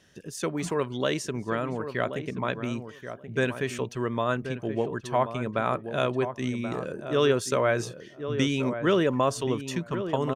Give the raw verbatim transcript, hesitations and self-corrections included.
So we sort of lay some groundwork here. I think it might be beneficial to remind people what we're talking about uh, with the uh, iliopsoas being really a muscle of two component